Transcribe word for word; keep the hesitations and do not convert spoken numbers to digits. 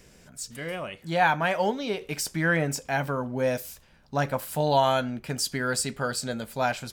Really? Yeah, my only experience ever with like a full-on conspiracy person in the flesh was